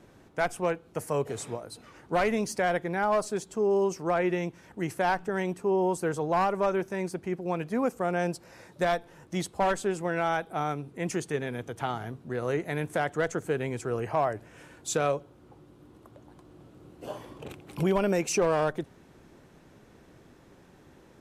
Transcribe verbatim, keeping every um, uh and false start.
That's what the focus was. Writing static analysis tools, writing refactoring tools. There's a lot of other things that people want to do with front ends that these parsers were not um, interested in at the time, really. And in fact, retrofitting is really hard. So we want to make sure our